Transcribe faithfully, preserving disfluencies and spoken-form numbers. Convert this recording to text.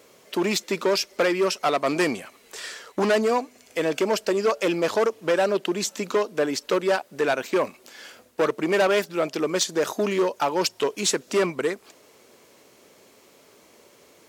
turísticos previos a la pandemia. Un año en el que hemos tenido el mejor verano turístico de la historia de la región. Por primera vez durante los meses de julio, agosto y septiembre,